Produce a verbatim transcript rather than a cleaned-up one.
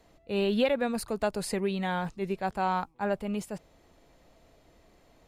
E ieri abbiamo ascoltato Serena, dedicata alla tennista